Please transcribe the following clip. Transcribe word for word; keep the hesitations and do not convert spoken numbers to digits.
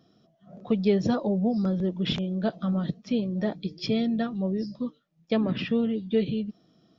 Kugeza ubu maze gushinga amatsinda icyenda mu bigo by'amashuri byo hirya